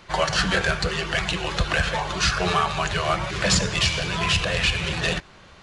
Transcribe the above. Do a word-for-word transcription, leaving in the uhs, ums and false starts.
Kart függetlenül, hogy éppen ki volt a prefektus, román, magyar, beszedésben is teljesen mindegy.